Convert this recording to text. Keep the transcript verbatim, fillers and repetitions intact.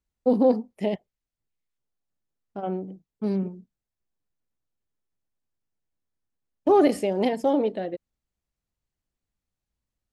思って。あんうん。そうですよね、そうみたいで